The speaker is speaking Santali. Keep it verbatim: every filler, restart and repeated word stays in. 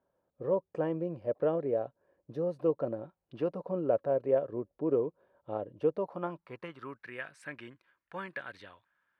ᱨᱚᱠ ᱠᱞᱟᱭᱢᱵᱤᱝ ᱦᱮᱯᱨᱟᱣ ᱨᱮᱭᱟᱜ ᱡᱚᱥ ᱫᱚ ᱠᱟᱱᱟ ᱡᱚᱛᱚ ᱠᱷᱚᱱ ᱞᱟᱛᱟᱨ ᱨᱮᱭᱟᱜ ᱨᱩᱴ ᱯᱩᱨᱟᱹᱣ ᱟᱨ ᱡᱚᱛᱚ ᱠᱷᱚᱱᱟᱜ ᱠᱮᱴᱮᱡ ᱨᱩᱴ ᱨᱮᱭᱟᱜ ᱥᱟᱺᱜᱤᱧ ᱯᱚᱭᱮᱱᱴ ᱟᱨᱡᱟᱣ ᱾